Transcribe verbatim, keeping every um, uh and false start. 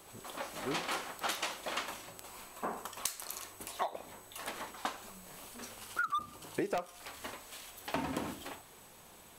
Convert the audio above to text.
Rita.